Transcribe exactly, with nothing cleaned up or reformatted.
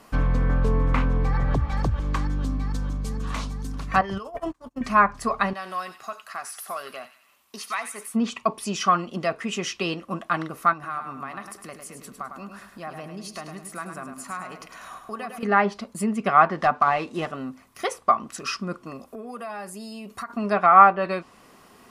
Hallo und guten Tag zu einer neuen Podcast-Folge. Ich weiß jetzt nicht, ob Sie schon in der Küche stehen und angefangen haben, Weihnachtsplätzchen zu backen. Ja, wenn nicht, dann wird es langsam Zeit. Oder vielleicht sind Sie gerade dabei, Ihren Christbaum zu schmücken. Oder Sie packen gerade